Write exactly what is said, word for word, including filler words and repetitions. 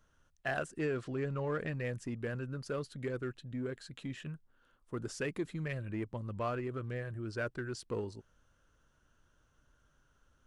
As if Leonora and Nancy banded themselves together to do execution for the sake of humanity upon the body of a man who was at their disposal.